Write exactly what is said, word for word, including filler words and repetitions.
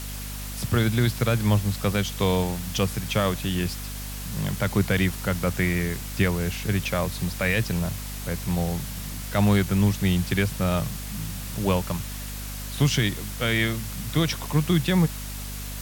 Справедливости ради можно сказать, что в Just Reach Out есть такой тариф, когда ты делаешь Reach Out самостоятельно. Поэтому кому это нужно и интересно, welcome. Слушай, ты очень крутую тему